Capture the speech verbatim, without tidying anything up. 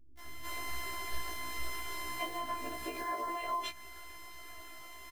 And then I'm going to figure out